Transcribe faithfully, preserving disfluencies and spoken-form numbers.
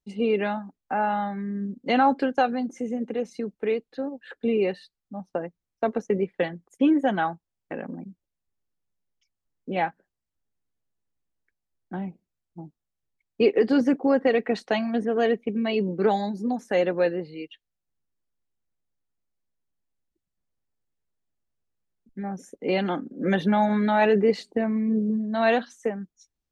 Giro. Ahm, eu na altura estava indecisa entre esse e o preto, escolhi este, não sei. Só para ser diferente. Cinza não. Era meio. Yeah. Ai, não. Eu eu estou a dizer que o outro era castanho, mas ele era tipo meio bronze, não sei, era bué de giro. Não sei, eu não, mas não, não era deste, hum, não era recente.